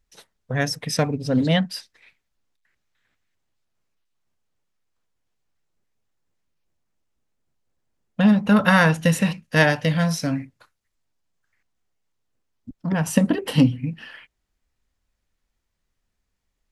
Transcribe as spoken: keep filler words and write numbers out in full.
O resto que sobra dos alimentos. Ah, então, ah, tem, cer- ah, tem razão. Ah, sempre tem.